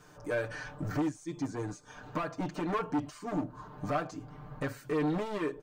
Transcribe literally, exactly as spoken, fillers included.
uh, these citizens. But it cannot be true that if a mere